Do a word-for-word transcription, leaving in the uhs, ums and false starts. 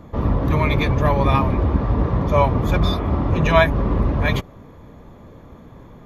Don't want to get in trouble with that one. So, enjoy. Thanks.